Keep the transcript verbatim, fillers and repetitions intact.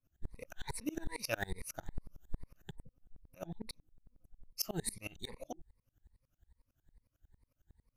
外れがないじゃないですか。いや、本当そうですね。いや、こ